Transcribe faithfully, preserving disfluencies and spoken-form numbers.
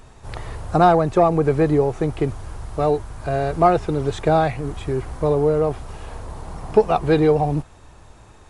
And I went on with the video thinking, well, uh, Marathon of the Sky, which you're well aware of, put that video on.